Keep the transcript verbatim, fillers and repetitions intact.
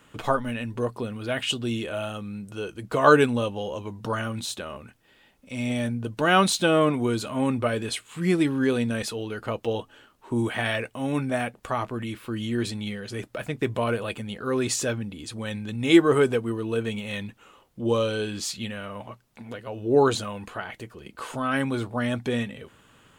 apartment in Brooklyn was actually um, the, the garden level of a brownstone. And the brownstone was owned by this really, really nice older couple who had owned that property for years and years. They, I think they bought it like in the early seventies when the neighborhood that we were living in was, you know, like a war zone practically. Crime was rampant. It